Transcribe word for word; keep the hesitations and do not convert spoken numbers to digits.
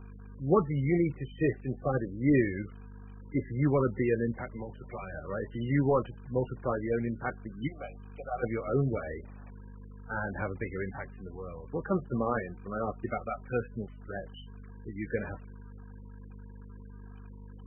what do you need to shift inside of you if you want to be an impact multiplier, right? If you want to multiply the own impact that you make, get out of your own way, and have a bigger impact in the world? What comes to mind when I ask you about that personal stretch that you're going to have to